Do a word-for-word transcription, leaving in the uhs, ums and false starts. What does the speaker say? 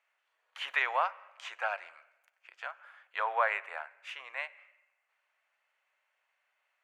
기대와 기다림, 그죠? 여호와에 대한 시인의